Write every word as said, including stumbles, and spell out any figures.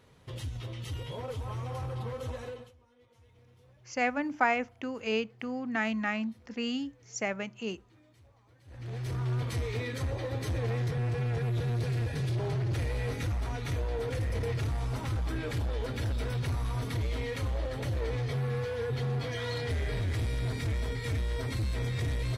seven five two eight two nine nine three seven eight.